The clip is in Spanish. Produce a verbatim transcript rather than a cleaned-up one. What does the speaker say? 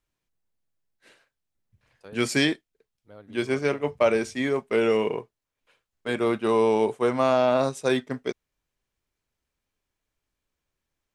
Yo Entonces sí, me volví yo sí hacía gordo. algo parecido, pero, pero yo fue más ahí que empecé